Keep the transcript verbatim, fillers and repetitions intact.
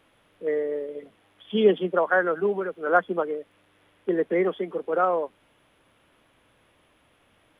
eh, siguen sin trabajar en los números, una lástima que, que el P D no se ha incorporado